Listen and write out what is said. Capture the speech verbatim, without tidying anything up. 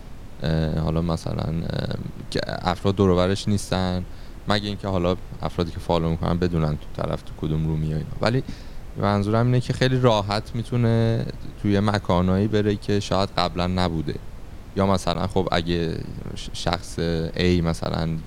حالا مثلا که افراد دور و برش نیستن، مگه اینکه حالا افرادی که فالو میکنن بدونن تو طرف تو کدوم رومی اینا. ولی منظورم اینه که خیلی راحت میتونه توی مکانایی بره که شاید قبلا نبوده، یا مثلا خب اگه شخص A مثلا